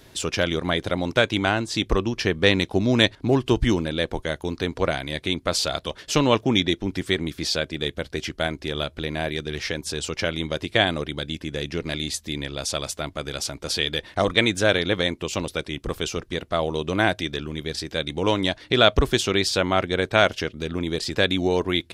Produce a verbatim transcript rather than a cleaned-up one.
Sociali ormai tramontati, ma anzi produce bene comune molto più nell'epoca contemporanea che in passato. Sono alcuni dei punti fermi fissati dai partecipanti alla plenaria delle scienze sociali in Vaticano, ribaditi dai giornalisti nella sala stampa della Santa Sede. A organizzare l'evento sono stati il professor Pierpaolo Donati dell'Università di Bologna e la professoressa Margaret Archer dell'Università di Warwick